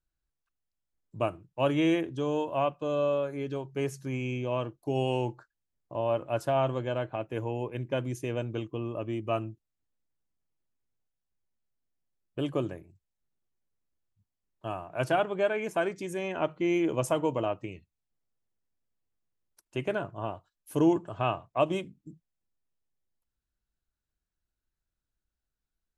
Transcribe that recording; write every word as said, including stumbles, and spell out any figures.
बंद। और ये जो आप अ, ये जो पेस्ट्री और कोक और अचार वगैरह खाते हो, इनका भी सेवन बिल्कुल अभी बंद। बिल्कुल नहीं। हाँ, अचार वगैरह ये सारी चीजें आपकी वसा को बढ़ाती हैं। ठीक है ना। हाँ, फ्रूट, हाँ अभी।